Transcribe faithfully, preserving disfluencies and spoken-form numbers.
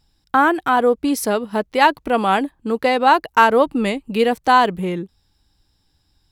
आन आरोपीसभ हत्याक प्रमाण नुकयबाक आरोपमे गिरफ्तार भेल।